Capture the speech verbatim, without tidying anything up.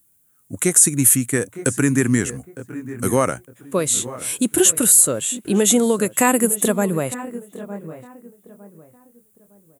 O que é que significa aprender mesmo? Agora? Pois. E para os professores, imagine logo a carga de trabalho extra.